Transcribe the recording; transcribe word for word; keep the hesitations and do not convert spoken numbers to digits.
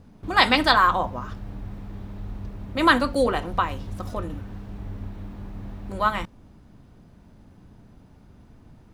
เมื่อไหร่แม่งจะลาออกวะไม่มันก็กูแหละต้องไปสักคนหนึ่งมึงว่าไง